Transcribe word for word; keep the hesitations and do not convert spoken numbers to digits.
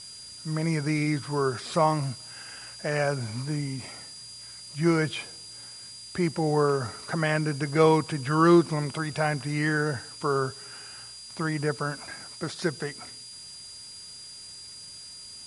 Many of these were sung as the Jewish people were commanded to go to Jerusalem three times a year for three different specific